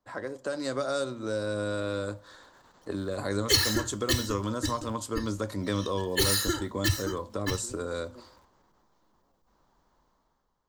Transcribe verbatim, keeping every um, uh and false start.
الحاجات التانية بقى ال- الحاجة زي مثلا كان ماتش بيراميدز، رغم ان انا سمعت ان ماتش بيراميدز ده كان جامد اه والله، كان فيه كوان حلوه وبتاع، بس